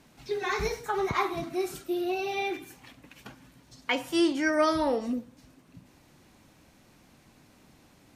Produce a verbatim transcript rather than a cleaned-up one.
Jerome coming out of the distance. I see Jerome.